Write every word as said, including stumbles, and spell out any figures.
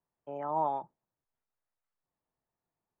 예요.